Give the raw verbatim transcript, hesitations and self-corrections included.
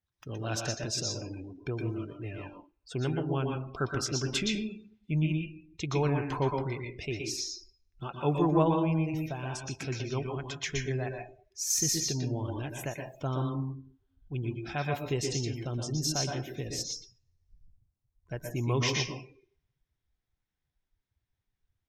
the last episode, and we're building on it now. So number one, purpose. Number two, you need to go at an appropriate pace, not overwhelmingly fast, because you don't want to trigger that system one. That's that thumb. When you have a fist and your thumb's inside your fist, that's the emotional